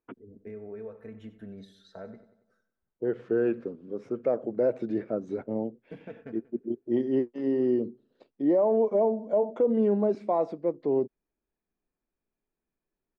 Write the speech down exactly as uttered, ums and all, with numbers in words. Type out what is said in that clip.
Eu, eu acredito nisso, sabe? Perfeito, você está coberto de razão. E, e, e, e é o, é o, é o caminho mais fácil para todos.